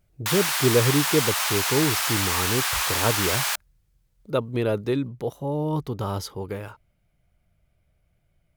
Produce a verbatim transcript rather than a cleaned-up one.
जब गिलहरी के बच्चे को उसकी माँ ने ठुकरा दिया तब मेरा दिल बहुत उदास हो गया।